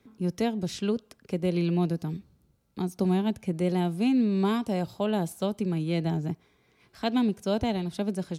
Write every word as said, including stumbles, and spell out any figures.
יותר בשלות כדי ללמוד אותם. מה זאת אומרת? כדי להבין מה אתה יכול לעשות עם הידע הזה. אחד מהמקצועות האלה, אני חושבת, זה